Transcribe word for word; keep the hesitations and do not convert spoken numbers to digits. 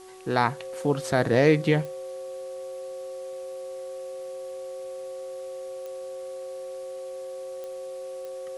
la Forza Regia,